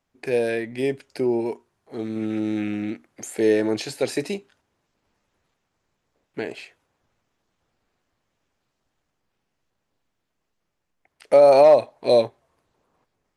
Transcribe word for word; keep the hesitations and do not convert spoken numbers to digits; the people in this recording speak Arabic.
انت جبته أمم، في مانشستر سيتي. ماشي. اه اه اه.